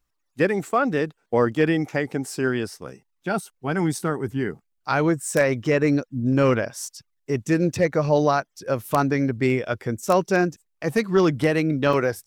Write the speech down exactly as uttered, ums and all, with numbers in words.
getting funded, or getting taken seriously? Jess, why don't we start with you? I would say getting noticed. It didn't take a whole lot of funding to be a consultant. I think really getting noticed